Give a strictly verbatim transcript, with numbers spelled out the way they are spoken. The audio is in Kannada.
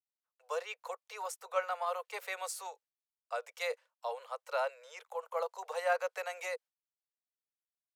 ಬರೀ ಕೊಟ್ಟಿ ವಸ್ತುಗಳ್ನ ಮಾರೋಕೆ ಫೇಮಸ್ಸು. ಅದ್ಕೆ ಅವ್ನ್ ಹತ್ರ ನೀರ್ ಕೊಂಡ್ಕೊಳಕ್ಕೂ ಭಯ ಆಗತ್ತೆ ನಂಗೆ.